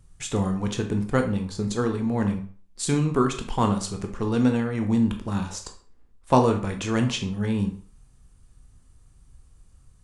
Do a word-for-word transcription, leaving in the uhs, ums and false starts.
storm, which had been threatening since early morning, soon burst upon us with a preliminary wind blast, followed by drenching rain.